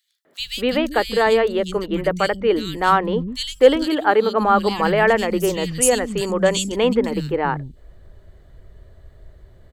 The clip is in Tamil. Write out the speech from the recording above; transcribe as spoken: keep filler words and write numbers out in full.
விவேக் அத்ராயா இயக்கும் இந்த படத்தில் நானி, தெலுங்கில் அறிமுகமாகும் மலையாள நடிகை நஸ்ரியா நசீமுடன் இணைந்து நடிக்கிறார்.